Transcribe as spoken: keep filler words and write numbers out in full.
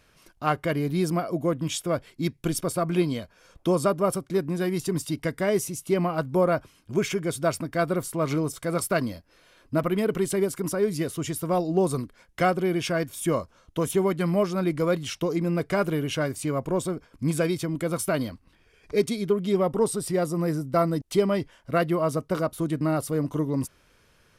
а карьеризма, угодничества и приспособления, то за двадцать лет независимости какая система отбора высших государственных кадров сложилась в Казахстане? Например, при Советском Союзе существовал лозунг «Кадры решают все», то сегодня можно ли говорить, что именно кадры решают все вопросы в независимом Казахстане? Эти и другие вопросы, связанные с данной темой, радио «Азаттык» обсудит на своем круглом